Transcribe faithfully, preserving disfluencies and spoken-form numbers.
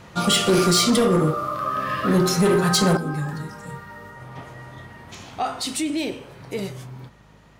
하고 싶은 그 심정으로 원래 두 개를 같이 놔둔 경우도 있고요. 아, 집주인님, 예.